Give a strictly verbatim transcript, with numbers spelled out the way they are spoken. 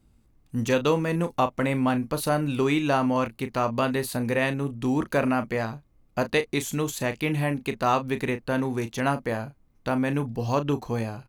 ਜਦੋਂ ਮੈਨੂੰ ਆਪਣੇ ਮਨਪਸੰਦ ਲੁਈ l'Amour ਕਿਤਾਬਾਂ ਦੇ ਸੰਗ੍ਰਹਿ ਨੂੰ ਦੂਰ ਕਰਨਾ ਪਿਆ ਅਤੇ ਇਸ ਨੂੰ ਸੈਕਿੰਡ ਹੈਂਡ ਕਿਤਾਬ ਵਿਕਰੇਤਾ ਨੂੰ ਵੇਚਣਾ ਪਿਆ ਤਾਂ ਮੈਨੂੰ ਬਹੁਤ ਦੁੱਖ ਹੋਇਆ।